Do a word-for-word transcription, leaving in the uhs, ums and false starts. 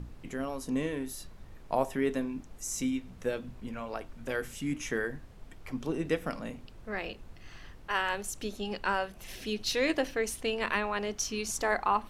journals news, all three of them see the, you know, like their future completely differently. Right. Um, speaking of the future, the first thing I wanted to start off